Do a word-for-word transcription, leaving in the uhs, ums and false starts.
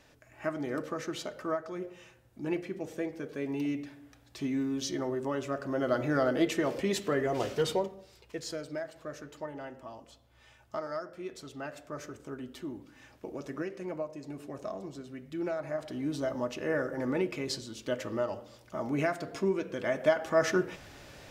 Having the air pressure set correctly, many people think that they need to use, you know, we've always recommended on here on an H V L P spray gun like this one, it says max pressure twenty-nine pounds. On an R P it says max pressure thirty-two. But what the great thing about these new four thousands is we do not have to use that much air, and in many cases it's detrimental. Um, we have to prove it that at that pressure